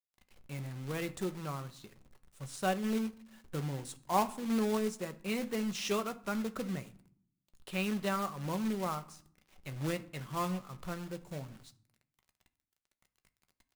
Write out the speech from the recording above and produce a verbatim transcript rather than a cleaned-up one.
and am ready to acknowledge it. For suddenly, the most awful noise that anything short of thunder could make came down among the rocks and went and hung upon the corners.